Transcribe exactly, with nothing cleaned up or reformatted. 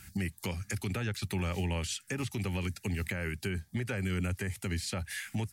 Mikko, että kun tämä jakso tulee ulos, eduskuntavalit on jo käyty, mitä ei ole enää tehtävissä, mutta